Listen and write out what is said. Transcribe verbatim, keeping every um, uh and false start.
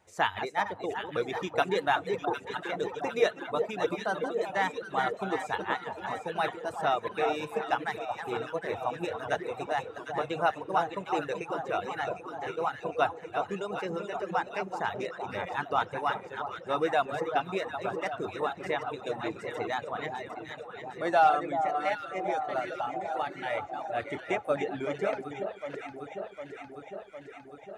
xả điện áp cho tủ, bởi vì khi cắm điện vào thì tủ sẽ được tích điện, và khi mà chúng ta rút điện ra mà không được xả lại, mà không may chúng ta sờ vào cái phích cắm này thì nó có thể phóng điện nó giật cho chúng ta. Còn trường hợp mà các bạn không tìm được cái con trở như này thì các bạn không cần. Đó, tí nữa mình sẽ hướng dẫn cho các bạn cách xả điện để an toàn cho các bạn. Rồi bây giờ mình sẽ cắm điện và test thử cho các bạn xem hiện tượng gì sẽ xảy ra các bạn nhé. Bây giờ mình sẽ test cái việc là cắm cái quạt này là trực tiếp vào điện lưới trước.